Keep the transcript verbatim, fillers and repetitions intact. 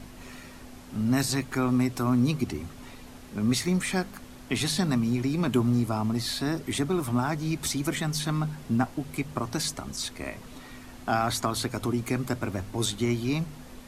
Neřekl mi to nikdy. Myslím však, že se nemýlím, domnívám-li se, že byl v mládí přívržencem nauky protestantské a stal se katolíkem teprve později,